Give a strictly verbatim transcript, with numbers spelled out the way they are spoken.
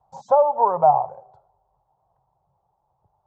sober about it.